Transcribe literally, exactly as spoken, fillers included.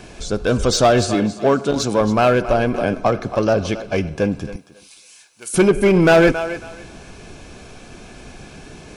that emphasize the importance of our maritime and archipelagic identity. The Philippine Maritime